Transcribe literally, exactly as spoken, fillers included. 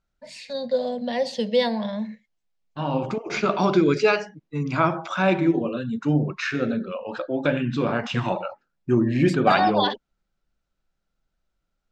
吃的蛮随便啦。哦，中午吃的哦，对，我记得嗯你还拍给我了，你中午吃的那个，我看我感觉你做的还是挺好的，有鱼对吧？有当然我